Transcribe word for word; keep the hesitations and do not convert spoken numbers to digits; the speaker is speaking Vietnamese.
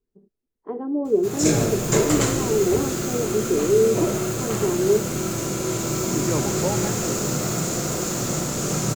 Anh có mua những cái thực phẩm bên ngoài nữa không? Hay là anh chị thích hoàn toàn luôn? Đi vô một phố khác.